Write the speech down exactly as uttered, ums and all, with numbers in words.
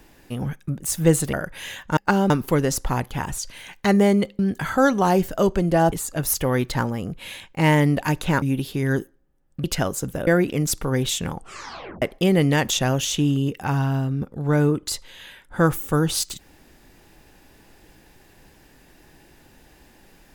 visiting her um, for this podcast. And then her life opened up of storytelling, and I can't wait for you to hear details of those. Very inspirational. But in a nutshell, she um, wrote her first